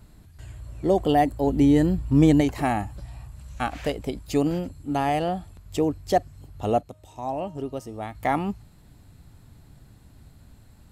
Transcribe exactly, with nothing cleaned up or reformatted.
localized audience មានន័យថាអតិថិជនដែលចូលចិត្តផលិតផលឬក៏សេវាកម្ម